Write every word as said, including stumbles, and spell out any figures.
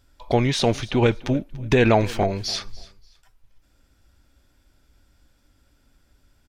connu son futur époux dès l'enfance.